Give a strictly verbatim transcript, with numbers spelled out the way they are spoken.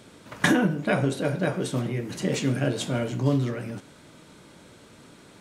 that was that, that was the only invitation we had as far as guns or anything.